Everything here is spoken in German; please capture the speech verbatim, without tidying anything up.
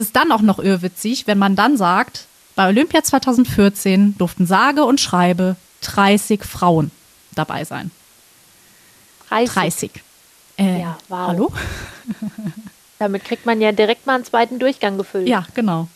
ist dann auch noch irrwitzig, wenn man dann sagt, bei Olympia zwanzig vierzehn durften sage und schreibe dreißig Frauen dabei sein. dreißig? dreißig. Äh, ja, wow. Hallo? Damit kriegt man ja direkt mal einen zweiten Durchgang gefüllt. Ja, genau.